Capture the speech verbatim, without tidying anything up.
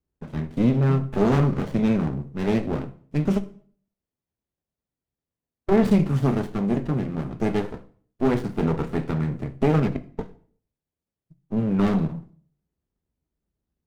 tranquila, pon, Rocío, me da igual. Incluso puedes incluso responder con el no, te dejo. Puedes hacerlo perfectamente, pero no te un no.